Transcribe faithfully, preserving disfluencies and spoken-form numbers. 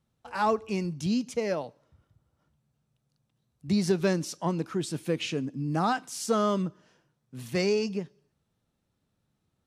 out in detail these events on the crucifixion, not some vague